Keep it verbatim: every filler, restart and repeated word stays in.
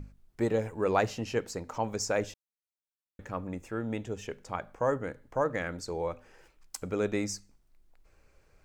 better relationships and conversations in the company through mentorship type program, programs or abilities,